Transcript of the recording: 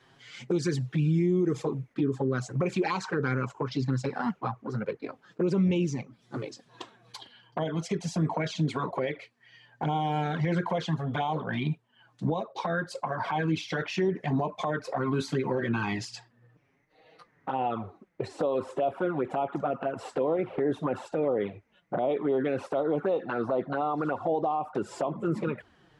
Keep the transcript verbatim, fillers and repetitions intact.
It was this beautiful, beautiful lesson. But if you ask her about it, of course, she's going to say, ah, well, it wasn't a big deal. But it was amazing, amazing. All right, let's get to some questions real quick. Uh, here's a question from Valerie. What parts are highly structured and what parts are loosely organized? Um, so, Stefan, we talked about that story. Here's my story, right? We were going to start with it, and I was like, no, I'm going to hold off because something's going to